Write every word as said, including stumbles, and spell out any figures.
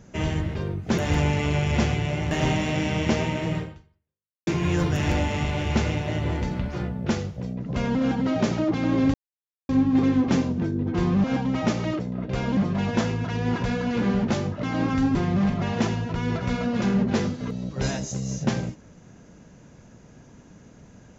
Breasts.